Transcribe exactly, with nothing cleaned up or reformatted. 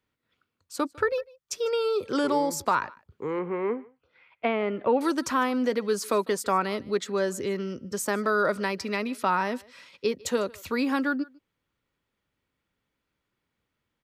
So a pretty teeny little mm. spot. Mm-hmm. And over the time that it was focused on it, which was in December of nineteen ninety-five, it took three hundred